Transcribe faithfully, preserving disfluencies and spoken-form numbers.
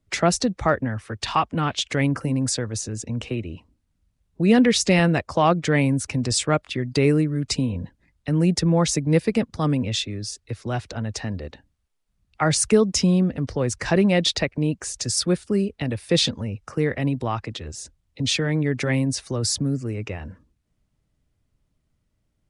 trusted partner for top-notch drain cleaning services in Katy. We understand that clogged drains can disrupt your daily routine and lead to more significant plumbing issues if left unattended. Our skilled team employs cutting-edge techniques to swiftly and efficiently clear any blockages, ensuring your drains flow smoothly again.